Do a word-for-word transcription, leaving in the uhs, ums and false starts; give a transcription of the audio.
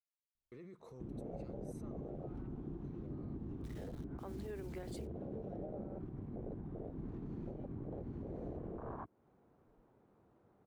Öyle bir korktum ki hani sandım. Anlıyorum gerçekten.